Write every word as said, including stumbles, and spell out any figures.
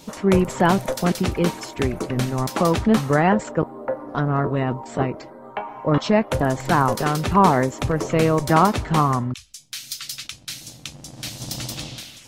three South twentieth Street in Norfolk, Nebraska, on our website, or check us out on cars for sale dot com.